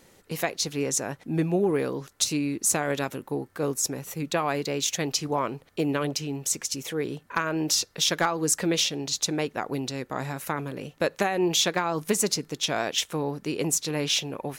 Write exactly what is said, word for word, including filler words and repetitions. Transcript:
effectively as a memorial to Sarah Davenport Goldsmith, who died aged twenty-one in nineteen sixty-three. And Chagall was commissioned to make that window by her family. But then Chagall visited the church for the installation of